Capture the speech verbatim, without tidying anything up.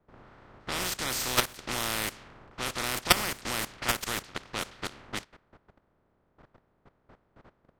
I'm just gonna select my weapon. I apply my, my patch right to the clip.